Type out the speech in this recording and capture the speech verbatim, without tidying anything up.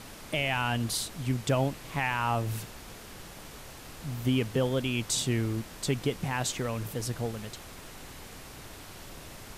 and you don't have the ability to to get past your own physical limit.